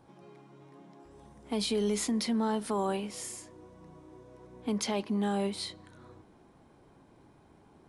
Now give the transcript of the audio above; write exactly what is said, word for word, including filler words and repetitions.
as you listen to my voice and take note